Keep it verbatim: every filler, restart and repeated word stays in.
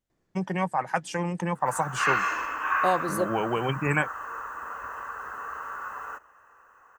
ممكن يقف على حد الشغل، ممكن يقف على صاحب الشغل. آه و بالضبط. و وأنتِ هنا